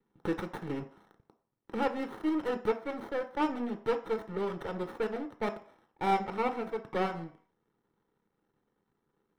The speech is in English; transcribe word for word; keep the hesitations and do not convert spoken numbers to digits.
digitally. Have you seen a difference so far? I mean, your book was launched on the seventh, but um, how has it gone?